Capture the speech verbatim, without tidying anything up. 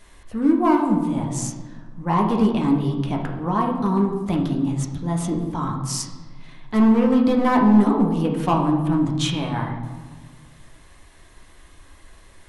Through all this, Raggedy Andy kept right on thinking his pleasant thoughts, and really did not know he had fallen from the chair.